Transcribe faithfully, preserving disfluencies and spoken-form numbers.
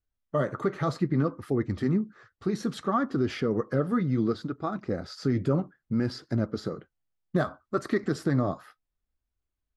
All right, a quick housekeeping note before we continue. Please subscribe to this show wherever you listen to podcasts so you don't miss an episode. Now, let's kick this thing off.